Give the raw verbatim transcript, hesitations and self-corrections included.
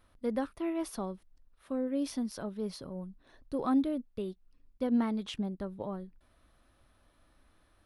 The doctor resolved, for reasons of his own, to undertake the management of all.